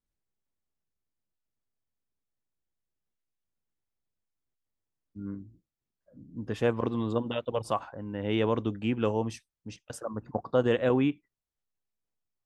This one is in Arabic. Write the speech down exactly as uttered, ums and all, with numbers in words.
مم. انت شايف برضو النظام ده يعتبر صح، ان هي برضو تجيب لو هو مش مش مثلا مش مقتدر قوي.